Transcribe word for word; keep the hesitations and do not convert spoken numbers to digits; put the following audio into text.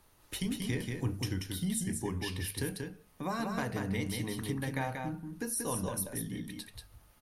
Pinke und türkise Buntstifte waren bei den Mädchen im Kindergarten besonders beliebt.